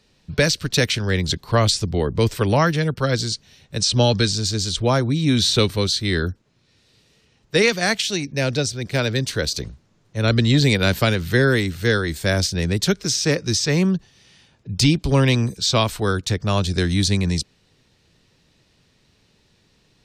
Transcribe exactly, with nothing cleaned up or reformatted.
Best protection ratings across the board, both for large enterprises and small businesses. Is why we use Sophos here. They have actually now done something kind of interesting, and I've been using it, and I find it very, very fascinating. They took the, sa the same deep learning software technology they're using in these